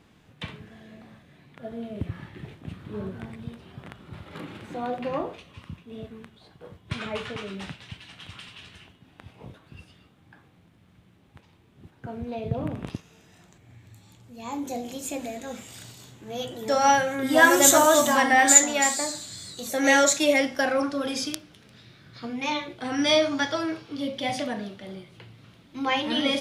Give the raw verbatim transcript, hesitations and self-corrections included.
अरे सॉस दो, ढाई सौ ले लो, कम ले लो यार, जल्दी से दे दो। वेट तो ये सॉस बनाना नहीं आता, तो मैं उसकी हेल्प कर रहा हूँ थोड़ी सी। हमने हमने बताओ ये कैसे बने पहले। मैंने